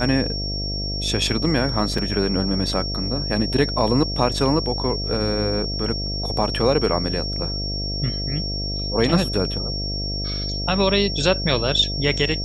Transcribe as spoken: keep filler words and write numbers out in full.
Hani şaşırdım ya kanser hücrelerinin ölmemesi hakkında. Yani direkt alınıp parçalanıp o ko- e, böyle kopartıyorlar ya böyle ameliyatla. Hı hı. Orayı nasıl Evet. düzeltiyorlar? Abi orayı düzeltmiyorlar. Ya gerek